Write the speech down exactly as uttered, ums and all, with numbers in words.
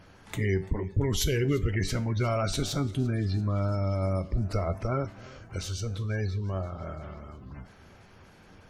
che prosegue, perché siamo già alla sessantunesima puntata, la sessantunesima